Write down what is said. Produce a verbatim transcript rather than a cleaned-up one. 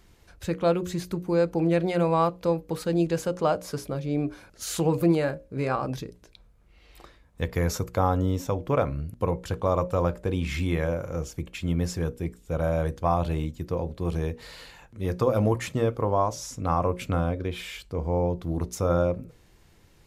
V překladu přistupuje poměrně nová, to posledních deset let se snažím slovně vyjádřit. Jaké je setkání s autorem pro překladatele, který žije s fikčními světy, které vytvářejí tito autoři? Je to emočně pro vás náročné, když toho tvůrce